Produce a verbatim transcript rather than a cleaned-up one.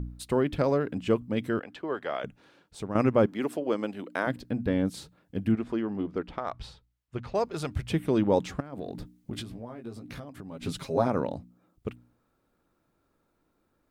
storyteller and joke maker and tour guide, surrounded by beautiful women who act and dance and dutifully remove their tops. The club isn't particularly well traveled, which is why it doesn't count for much as collateral. But